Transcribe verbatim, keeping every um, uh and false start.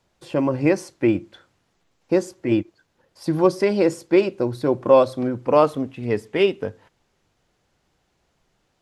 chama respeito. Respeito. Se você respeita o seu próximo e o próximo te respeita,